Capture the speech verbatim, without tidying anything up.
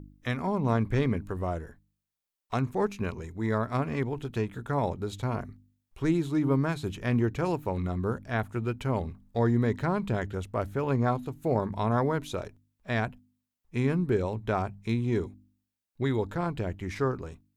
an online payment provider. Unfortunately, we are unable to take your call at this time. Please leave a message and your telephone number after the tone, or you may contact us by filling out the form on our website at ian bill dot e u. We will contact you shortly.